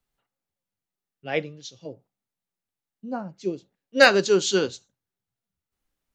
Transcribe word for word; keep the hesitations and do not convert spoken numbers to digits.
来临的时候，那就那个就是